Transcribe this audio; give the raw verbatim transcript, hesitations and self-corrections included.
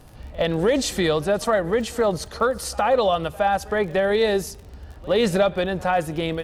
And Ridgefield's, that's right, Ridgefield's Kurt Steidl on the fast break. There he is. Lays it up in and ties the game.